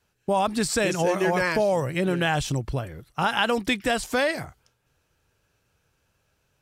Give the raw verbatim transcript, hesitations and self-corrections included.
Well, I'm just saying, or, or foreign, international yeah. players. I, I don't think that's fair.